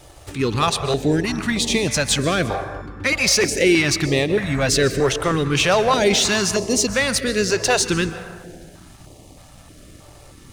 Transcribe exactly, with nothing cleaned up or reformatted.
Field Hospital for an increased chance at survival. eighty-sixth A E S Commander, U S Air Force Colonel Michelle Weish, says that this advancement is a testament